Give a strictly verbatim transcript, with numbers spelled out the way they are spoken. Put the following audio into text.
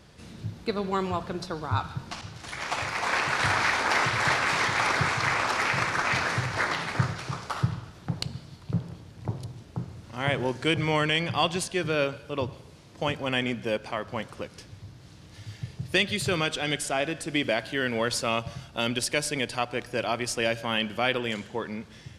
Give a warm welcome to Rob. All right, well, good morning. I'll just give a little point when I need the PowerPoint clicked. Thank you so much. I'm excited to be back here in Warsaw um, discussing a topic that obviously I find vitally important,